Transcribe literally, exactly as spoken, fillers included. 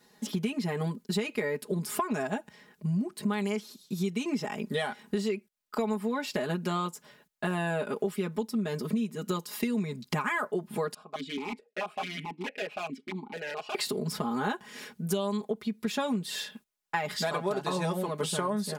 je ding zijn. Om, zeker het ontvangen moet maar net je ding zijn. Ja. Dus ik kan me voorstellen dat uh, of jij bottom bent of niet, dat dat veel meer daarop wordt gebaseerd. Of je het lekker vindt om een seks te ontvangen, dan op je persoons. Nou, er worden dus heel veel persoons ja.